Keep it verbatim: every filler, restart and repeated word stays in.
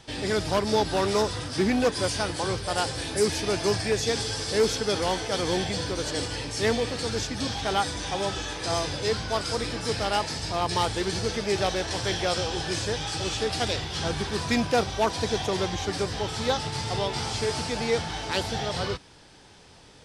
এখানে ধর্ম বর্ণ বিভিন্ন পেশার মানুষ তারা এই উৎসবে যোগ দিয়েছেন, এই উৎসবের রঙকে আরো রঙিন করেছেন। এই মতো চলছে সিঁদুর খেলা এবং এর পরপরই কিন্তু তারা মা দেবী দুর্গাকে নিয়ে যাবে পতেঙ্গার উদ্দেশ্যে এবং সেখানে দুপুর তিনটার পর থেকে চলবে বিসর্জন প্রক্রিয়া এবং সেটিকে নিয়ে আইনশৃঙ্খলা ভাবে